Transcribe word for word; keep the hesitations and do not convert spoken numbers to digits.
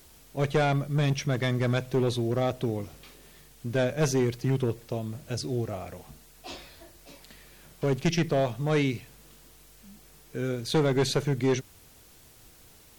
Atyám, ments meg engem ettől az órától, de ezért jutottam ez órára. Ha egy kicsit a mai szövegösszefüggés